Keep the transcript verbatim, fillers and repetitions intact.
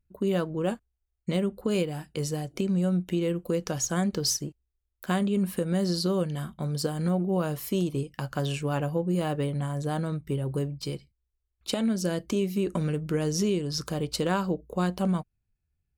erikwiragura n'erikwera eza tiimu y'omupiira erikwetwa Santos kandi yunifoomu ezi zoona omuzaani ogu owaafiire akazijwaraho obu yaabaire naazaana omupiira gw'ebigyere. Channel za T V omuri Brazil zikarekera aho kukwata amakuru